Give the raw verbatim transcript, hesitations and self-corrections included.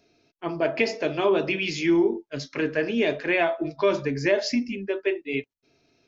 Amb aquesta nova divisió es pretenia crear un cos d'exèrcit independent.